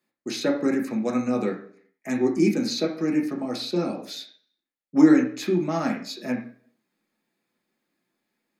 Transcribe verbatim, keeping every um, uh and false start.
We're separated from one another, and we're even separated from ourselves. We're in two minds, and